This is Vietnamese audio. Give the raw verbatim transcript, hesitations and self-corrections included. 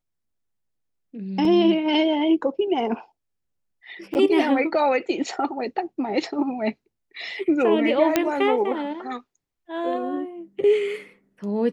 Ê, Ừm, ê, ê, có khi nào có Khi khi nào mấy nào? cô với chị xong rồi tắt máy xong rồi rủ Xong rồi đi người ôm khác em qua khác ngủ hả? không? Ừ. Ơi. Thôi